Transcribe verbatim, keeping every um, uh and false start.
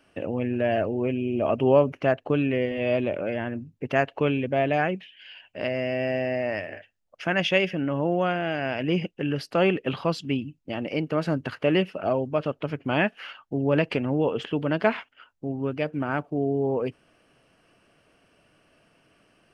وال... والادوار بتاعت كل، يعني بتاعت كل بقى لاعب. آه، فانا شايف ان هو ليه الستايل الخاص بيه، يعني انت مثلا تختلف او بقى تتفق معاه، ولكن هو اسلوبه نجح وجاب معاكوا